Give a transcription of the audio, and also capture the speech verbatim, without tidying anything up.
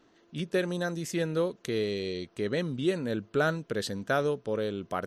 y terminan diciendo que, que ven bien el plan presentado por el partido